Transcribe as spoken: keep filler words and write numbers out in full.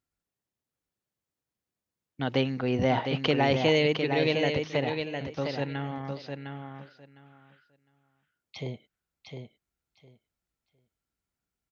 No tengo idea. No tengo es que la dejé de ver, yo creo que en la tercera. Entonces no. Entonces no. Sí, sí.